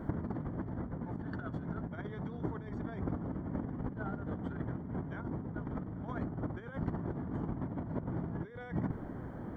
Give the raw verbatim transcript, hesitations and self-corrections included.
Op vliegtuig zitten. Ben je doel voor deze week? Ja, dat ook zeker. Ja? Ja. Mooi. Dirk? Dirk?